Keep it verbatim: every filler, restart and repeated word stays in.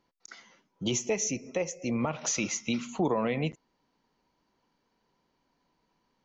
Gli stessi testi marxisti furono inizialmente